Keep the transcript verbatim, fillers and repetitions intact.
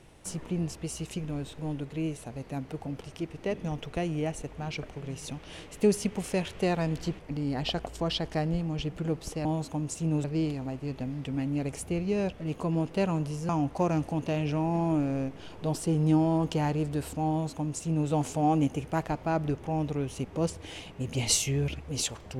Discipline spécifique dans le second degré, ça va être un peu compliqué peut-être, mais en tout cas, il y a cette marge de progression. C'était aussi pour faire taire un petit peu, à chaque fois, chaque année, moi j'ai pu l'observer comme si nous avions, on va dire, de, de manière extérieure, les commentaires en disant encore un contingent euh, d'enseignants qui arrivent de France, comme si nos enfants n'étaient pas capables de prendre ces postes. Mais bien sûr, mais surtout,